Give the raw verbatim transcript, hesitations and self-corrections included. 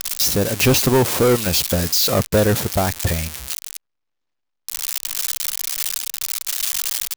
that adjustable firmness beds are better for back pain.